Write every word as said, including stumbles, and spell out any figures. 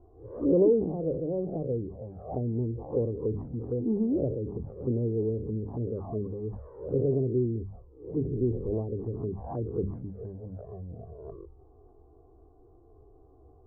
You know, we had a, we had a, a time limit, quote unquote, feature mm-hmm. that they get familiar with and you think that same day. But they're going to be introduced a lot of different types of features and, and